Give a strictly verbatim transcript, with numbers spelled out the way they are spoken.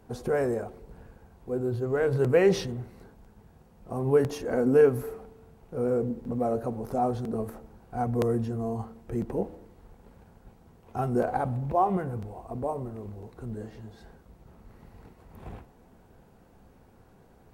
Australia, where there's a reservation on which uh, live uh, about a couple of thousand of Aboriginal people under abominable, abominable conditions.